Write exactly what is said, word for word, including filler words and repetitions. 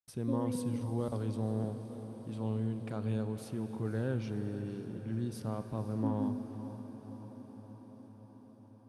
Forcément, ces joueurs, ils ont, ils ont eu une carrière aussi au collège et lui, ça n'a pas vraiment